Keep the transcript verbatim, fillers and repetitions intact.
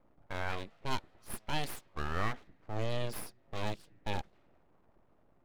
Um, that spacebar, please, like that.